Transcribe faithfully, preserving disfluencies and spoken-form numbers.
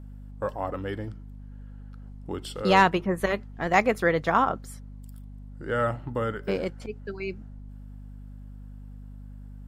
or automating. Which uh, yeah, because that uh, that gets rid of jobs. Yeah, but it, it, it takes away.